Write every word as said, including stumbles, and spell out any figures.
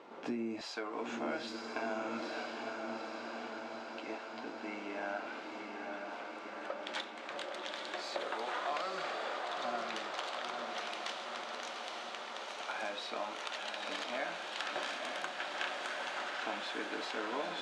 the sorrow first and get the uh, sorrow arm. Um, I have some in here, comes with the servos.